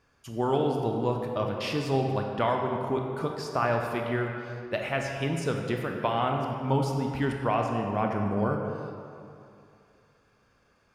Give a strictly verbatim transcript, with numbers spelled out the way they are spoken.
swirls the look of a chiseled, like Darwin Cook-style figure that has hints of different Bonds, mostly Pierce Brosnan and Roger Moore.